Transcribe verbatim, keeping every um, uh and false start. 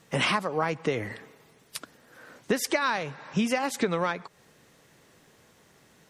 and have it right there. This guy, he's asking the right question.